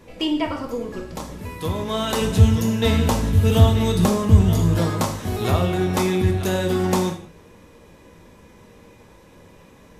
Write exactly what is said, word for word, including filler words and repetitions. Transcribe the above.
তিনটা কথা কবুল করতে হবে। তোমার জন্য রংধনু লাল নীল তরুণ